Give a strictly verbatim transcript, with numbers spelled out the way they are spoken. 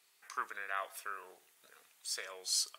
proven it out through you know, sales